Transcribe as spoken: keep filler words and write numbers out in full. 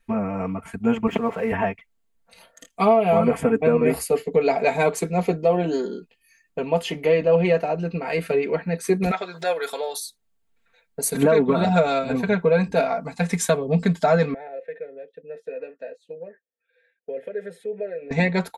ما ما كسبناش برشلونة في اي حاجة، اه يا عم، وهنخسر عمال الدوري. نخسر في كل حاجة. احنا لو كسبناه في الدوري ال- الماتش الجاي ده، وهي اتعادلت مع اي فريق واحنا كسبنا، ناخد الدوري خلاص. بس الفكرة لو بقى كلها الفكرة لو كلها إن انت محتاج تكسبها. ممكن تتعادل معاها على فكرة لو لعبت بنفس الاداء بتاع السوبر. هو الفرق في السوبر ان هي جت